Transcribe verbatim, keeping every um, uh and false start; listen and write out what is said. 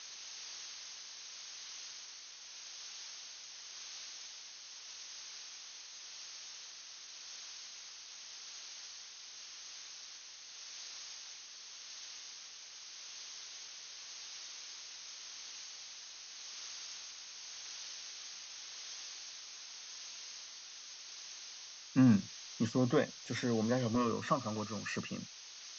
嗯，你说的对，就是我们家小朋友有上传过这种视频。